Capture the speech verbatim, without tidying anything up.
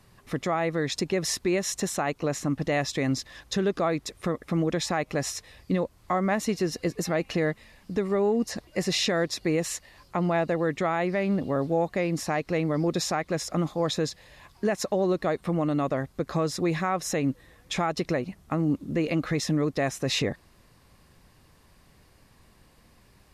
for drivers to give space to cyclists and pedestrians, to look out for, for motorcyclists. You know, our message is, is, is very clear. The road is a shared space, and whether we're driving, we're walking, cycling, we're motorcyclists on horses, let's all look out for one another, because we have seen, tragically, um, the increase in road deaths this year.